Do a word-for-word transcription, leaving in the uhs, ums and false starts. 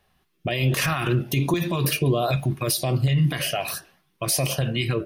Mae ein car yn digwydd bod rhywle o gwmpas fan hyn bellach, os all hynny helpu.